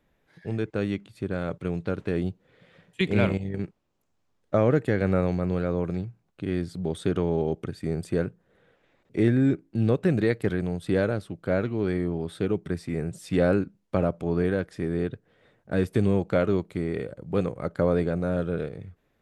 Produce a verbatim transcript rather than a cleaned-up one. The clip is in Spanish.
Un detalle quisiera preguntarte ahí. Sí, claro. Em, Ahora que ha ganado Manuel Adorni, que es vocero presidencial, ¿él no tendría que renunciar a su cargo de vocero presidencial para poder acceder a este nuevo cargo que, bueno, acaba de ganar? eh,